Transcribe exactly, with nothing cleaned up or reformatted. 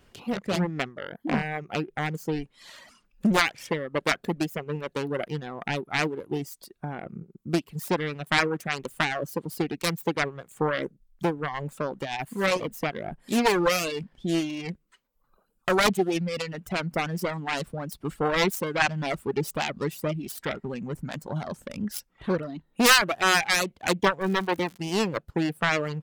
can't remember. Um, I honestly not sure, but that could be something that they would, you know, I, I would at least um, be considering if I were trying to file a civil suit against the government for the wrongful death, right, et cetera. Either way, he allegedly made an attempt on his own life once before, so that enough would establish that he's struggling with mental health things. Totally. Yeah, but uh, I, I don't remember there being a plea filing